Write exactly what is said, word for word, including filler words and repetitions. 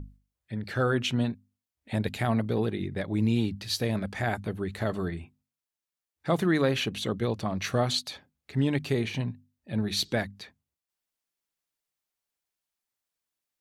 encouragement, and accountability that we need to stay on the path of recovery. Healthy relationships are built on trust, communication, and respect.